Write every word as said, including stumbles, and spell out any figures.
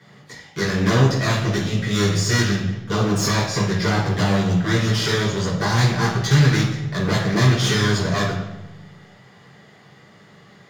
In a note after the E P A decision, Goldman Sachs said the drop in Darling Ingredients shares was a buying opportunity and recommended shares of